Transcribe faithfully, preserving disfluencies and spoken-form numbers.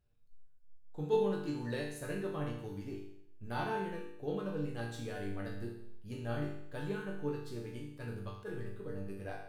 கும்பகோணத்தில் உள்ள சரங்கபாணி கோவிலில் நாராயணர் கோமலவல்லி நாச்சியாரை மணந்து இந்நாளில் கல்யாண கோலச் சேவையை தனது பக்தர்களுக்கு வழங்குகிறார்.